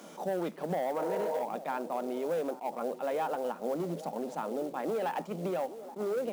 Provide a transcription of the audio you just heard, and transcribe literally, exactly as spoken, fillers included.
โควิดเขาบอกว่ามันไม่ได้ออกอาการตอนนี้เว้ยมันออกระยะหลังๆวันที่สิบสอง สิบสามต้นไปนี่อะไรอาทิตย์เดียว